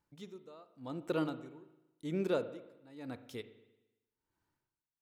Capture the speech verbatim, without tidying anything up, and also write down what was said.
ಮುಗಿದುದ ಮಂತ್ರಣದಿರುಳ್ Indra ದಿಕ್ ನಯನಕ್ಕೆ.